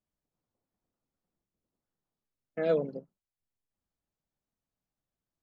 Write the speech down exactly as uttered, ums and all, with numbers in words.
হ্যাঁ বন্ধু।